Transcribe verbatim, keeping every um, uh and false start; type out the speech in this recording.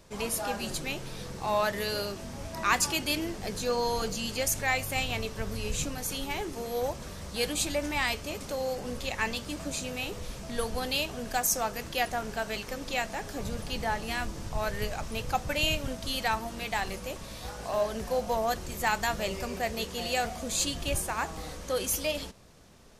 Days के बीच में। और आज के दिन जो जीसस क्राइस्ट हैं यानी प्रभु यीशु मसीह हैं वो यरूशलेम में आए थे, तो उनके आने की खुशी में लोगों ने उनका स्वागत किया था, उनका वेलकम किया था। खजूर की डालियां और अपने कपड़े उनकी राहों में डाले थे और उनको बहुत ज़्यादा वेलकम करने के लिए और खुशी के साथ। तो इसलिए